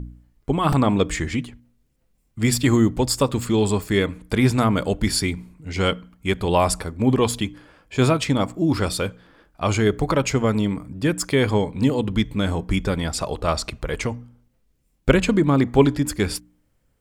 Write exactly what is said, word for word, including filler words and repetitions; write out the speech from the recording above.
Pomáha nám lepšie žiť? Vystihujú podstatu filozofie tri známe opisy, že je to láska k múdrosti, že začína v úžase a že je pokračovaním detského, neodbytného pýtania sa otázky prečo? Prečo by mali politické